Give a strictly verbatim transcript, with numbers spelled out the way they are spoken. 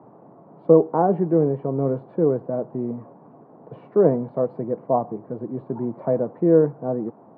So as you're doing this, you'll notice too is that the, the string starts to get floppy because it used to be tight up here. Now that you